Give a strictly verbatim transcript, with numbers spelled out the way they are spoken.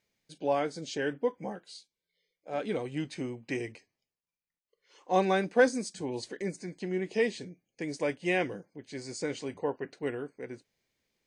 blogs, and shared bookmarks. Uh, you know, YouTube, Dig. Online presence tools for instant communication. Things like Yammer, which is essentially corporate Twitter at its